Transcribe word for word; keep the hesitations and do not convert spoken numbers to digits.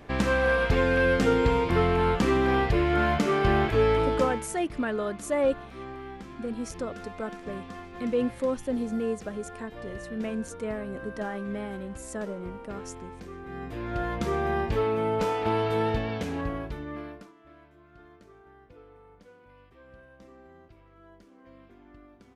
For God's sake, my lord, say... Then he stopped abruptly, and being forced on his knees by his captors, remained staring at the dying man in sudden and ghastly fear.